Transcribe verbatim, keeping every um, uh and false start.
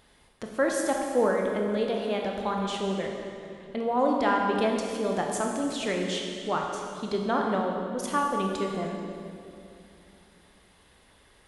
The first stepped forward and laid a hand upon his shoulder, and Wali Dad began to feel that something strange, what, he did not know, was happening to him.